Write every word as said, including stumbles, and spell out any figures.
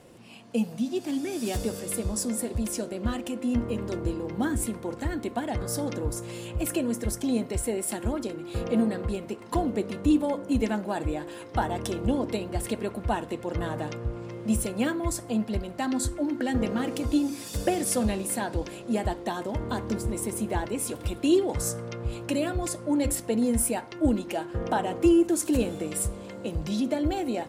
En Digital Media te ofrecemos un servicio de marketing en donde lo más importante para nosotros es que nuestros clientes se desarrollen en un ambiente competitivo y de vanguardia para que no tengas que preocuparte por nada. Diseñamos e implementamos un plan de marketing personalizado y adaptado a tus necesidades y objetivos. Creamos una experiencia única para ti y tus clientes. En Digital Media